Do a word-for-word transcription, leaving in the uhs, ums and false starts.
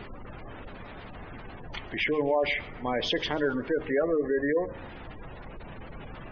Be sure to watch my six hundred fifty other videos